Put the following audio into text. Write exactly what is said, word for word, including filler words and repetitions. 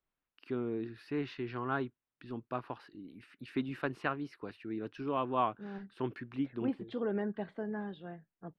que tu sais, ces gens-là, ils, ils ont pas forcément. Il, il fait du fan service, quoi. Si tu veux, il va toujours avoir Ouais. son public, Oui, donc c'est toujours le même personnage, ouais. Un